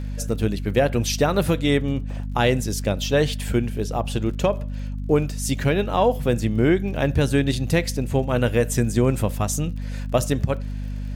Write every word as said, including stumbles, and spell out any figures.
Jetzt natürlich Bewertungssterne vergeben. eins ist ganz schlecht, fünf ist absolut top. Und Sie können auch, wenn Sie mögen, einen persönlichen Text in Form einer Rezension verfassen, was dem Podcast